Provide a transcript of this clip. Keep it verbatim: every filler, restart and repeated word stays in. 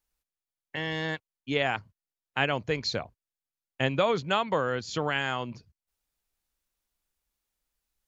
Eh, yeah, I don't think so. And those numbers surround